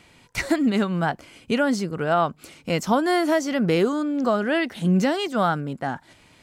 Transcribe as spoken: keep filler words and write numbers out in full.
탄 매운맛 이런 식으로요. 예, 저는 사실은 매운 거를 굉장히 좋아합니다.